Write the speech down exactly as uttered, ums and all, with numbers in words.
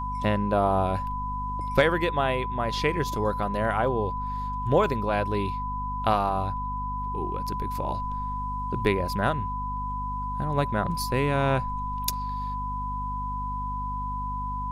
And uh, if I ever get my, my shaders to work on there, I will more than gladly... Uh, oh, that's a big fall. It's a big-ass mountain. I don't like mountains. They, uh...